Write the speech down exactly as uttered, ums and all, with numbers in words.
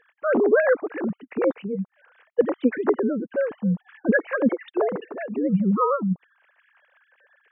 I'm aware of what happens to P A P U, but the secret is another person, and I cannot explain it without doing him harm.